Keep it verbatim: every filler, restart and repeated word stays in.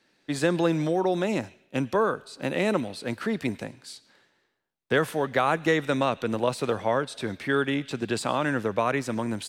resembling mortal man and birds and animals and creeping things. Therefore, God gave them up in the lust of their hearts to impurity, to the dishonoring of their bodies among them,